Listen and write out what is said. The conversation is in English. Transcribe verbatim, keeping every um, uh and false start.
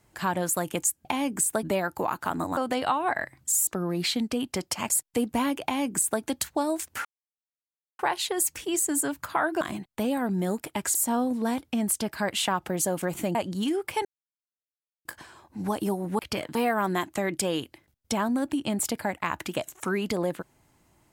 Avocados like it's eggs, like they're guac on the line. So they are. Expiration date detects. They bag eggs like the twelve pr- precious pieces of cargo. They are milk ex. So let Instacart shoppers overthink that you can what you'll wear on that third date. Download the Instacart app to get free delivery.